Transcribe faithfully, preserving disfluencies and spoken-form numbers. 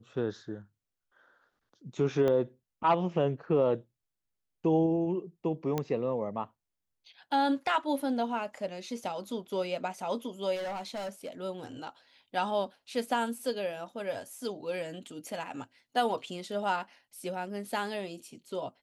确实，就是大部分课都都不用写论文嘛。嗯，大部分的话可能是小组作业吧，小组作业的话是要写论文的，然后是三四个人或者四五个人组起来嘛。但我平时的话喜欢跟三个人一起做，